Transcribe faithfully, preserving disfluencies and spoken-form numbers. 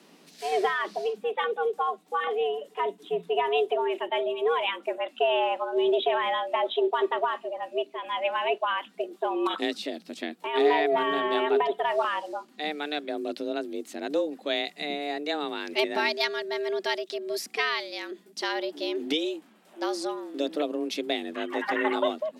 Esatto, visti tanto un po' quasi calcisticamente come i fratelli minori, anche perché, come mi diceva, era dal cinquantaquattro che la Svizzera non arrivava ai quarti, insomma. Eh certo, certo. È un, eh, bel, è un bel traguardo. Eh, ma noi abbiamo battuto la Svizzera. Dunque, eh, andiamo avanti. E dai. Poi diamo il benvenuto a Ricky Buscaglia. Ciao Ricky. Di? Dazon. Tu la pronunci bene, te l'ha detto una volta.